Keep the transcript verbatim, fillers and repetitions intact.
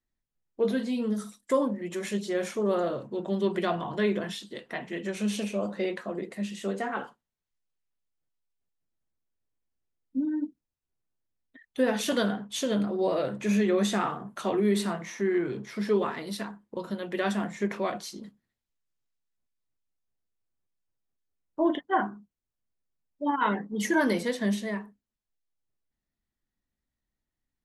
我最近终于就是结束了我工作比较忙的一段时间，感觉就是是时候可以考虑开始休假了。嗯，对啊，是的呢，是的呢，我就是有想考虑想去出去玩一下，我可能比较想去土耳其。哦，真的啊？哇，你去了哪些城市呀？